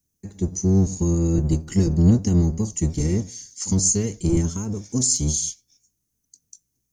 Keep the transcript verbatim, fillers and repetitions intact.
Pour euh, des clubs notamment portugais, français et arabes aussi.